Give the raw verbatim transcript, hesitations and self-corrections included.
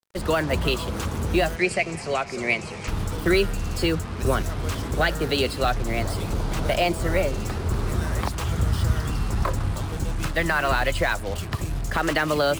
Just go on vacation. You have three seconds to lock in your answer. Three, two, one. Like the video to lock in your answer. The answer is... they're not allowed to travel. Comment down below if